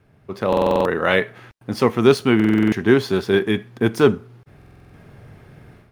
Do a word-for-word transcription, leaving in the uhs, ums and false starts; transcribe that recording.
hotel, right? And so for this movie to introduce this, it, it it's a